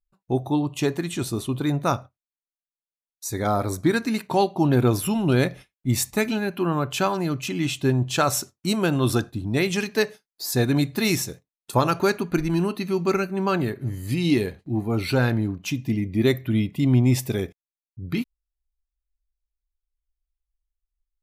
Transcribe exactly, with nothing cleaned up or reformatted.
около четири часа сутринта. Сега, разбирате ли колко неразумно е изтеглянето на началния училищен час именно за тинейджерите в седем и трийсет? Това, на което преди минути ви обърнах внимание. Вие, уважаеми учители, директори и ти, министре, бих